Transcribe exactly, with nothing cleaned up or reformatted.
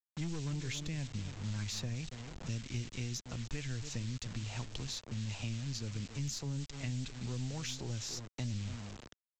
You will understand me when I say that it is a bitter thing to be helpless in the hands of an insolent and remorseless enemy.